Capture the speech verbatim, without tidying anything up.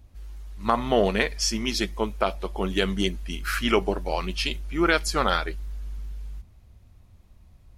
Mammone si mise in contatto con gli ambienti filo-borbonici più reazionari.